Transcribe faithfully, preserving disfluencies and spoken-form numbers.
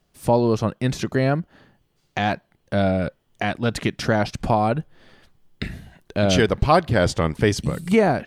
follow us on Instagram at uh, at Let's Get Trashed Pod. Uh, share the podcast on Facebook. Yeah,